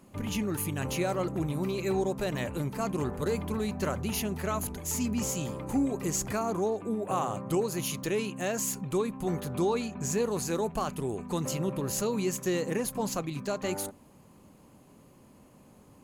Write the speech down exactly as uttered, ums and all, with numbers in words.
Sprijinul financiar al Uniunii Europene în cadrul proiectului Tradition Craft C B C H U S K R O U A douăzeci și trei S doi punct doi zero zero patru. Conținutul său este responsabilitatea exclusivă